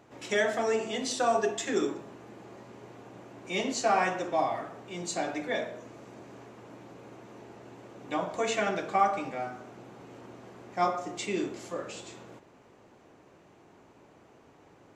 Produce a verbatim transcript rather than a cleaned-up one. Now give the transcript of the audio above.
Carefully install the tube inside the bar, inside the grip. Don't push on the caulking gun. Help the tube first.